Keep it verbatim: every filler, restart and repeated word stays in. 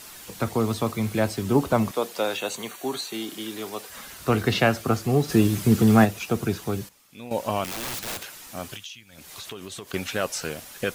такой высокой инфляции. Вдруг там кто-то сейчас не в курсе или вот только сейчас проснулся и не понимает, что происходит. Ну, а, на мой взгляд, причины столь высокой инфляции – это